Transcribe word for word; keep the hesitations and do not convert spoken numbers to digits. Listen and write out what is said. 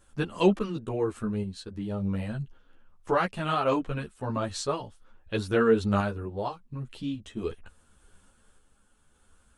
"Then open the door for me," said the young man, "for I cannot open it for myself, as there is neither lock nor key to it."